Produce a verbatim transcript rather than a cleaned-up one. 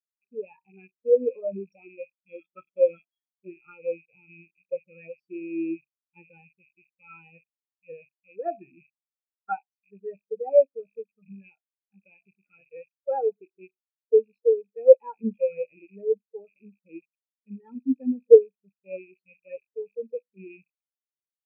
Yeah, and I've probably already done this page before when I was um, decorating Isaiah fifty-five, verse eleven. But the verse today, of course, is talking about Isaiah fifty-five, verse twelve, which is, "For you shall go out in joy and be led forth in peace. The mountains and the hills before you shall break forth into singing.